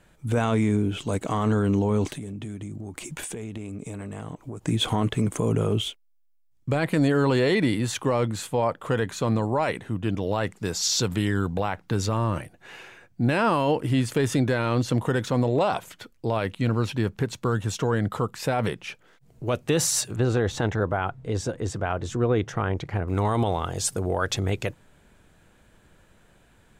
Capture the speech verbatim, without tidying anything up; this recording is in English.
values like honor and loyalty and duty will keep fading in and out with these haunting photos. Back in the early eighties, Scruggs fought critics on the right who didn't like this severe black design. Now he's facing down some critics on the left, like University of Pittsburgh historian Kirk Savage. What this visitor center about is is about is really trying to kind of normalize the war, to make it